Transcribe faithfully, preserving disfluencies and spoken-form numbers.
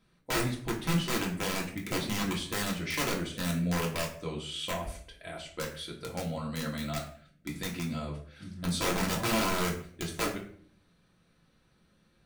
or he's potentially an advantage because he understands or should understand more about those soft aspects that the homeowner may or may not be thinking of. Mm-hmm. And so when the homeowner is focused,